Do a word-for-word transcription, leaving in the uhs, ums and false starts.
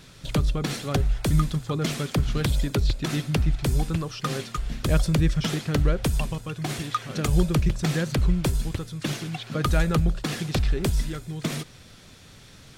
Ich war zwei bis drei Minuten vor der Spreit, verspreche ich dir, dass ich dir definitiv den Hoden aufschneid. R zwei D versteht kein Rap, Abarbeitung und Fähigkeit. Der Hund und Kicks in der Sekunde, Rotationsgeschwindigkeit. Bei deiner Mucke krieg ich Krebs, Diagnose.